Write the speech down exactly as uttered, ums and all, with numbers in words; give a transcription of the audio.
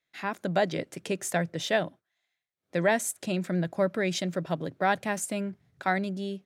half the budget to kickstart the show. The rest came from the Corporation for Public Broadcasting, Carnegie,